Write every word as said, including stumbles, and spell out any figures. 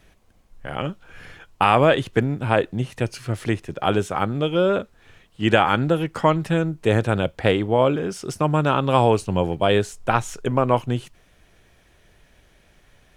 Ja. Aber ich bin halt nicht dazu verpflichtet. Alles andere, jeder andere Content, der hinter einer Paywall ist, ist nochmal eine andere Hausnummer. Wobei es das immer noch nicht